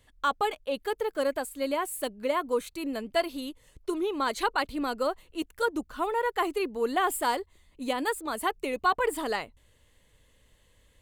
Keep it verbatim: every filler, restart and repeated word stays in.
आपण एकत्र करत असलेल्या सगळ्या गोष्टींनंतरही तुम्ही माझ्या पाठीमागं इतकं दुखावणारं काहीतरी बोलला असाल यानंच माझा तिळपापड झालाय.